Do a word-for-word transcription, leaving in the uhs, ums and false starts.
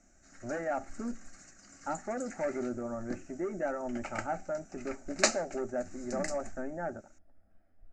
وی افزود افراد فاضل دوران رسیده‌ای در آمریکا هستند که به خوبی با قدرت ایران آشنایی ندارند.